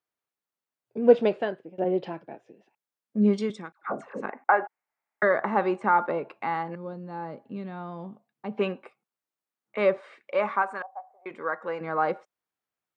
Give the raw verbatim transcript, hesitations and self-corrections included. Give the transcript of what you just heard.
Which makes sense because I did talk about suicide. You do talk about suicide. A, a heavy topic, and one that, you know, I think if it hasn't affected you directly in your life,